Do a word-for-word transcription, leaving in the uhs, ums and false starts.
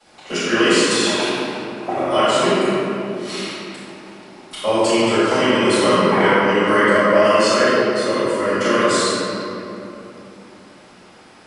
just released last week. All teams are claiming this month. We got a new breakup on site, so if you want to join us,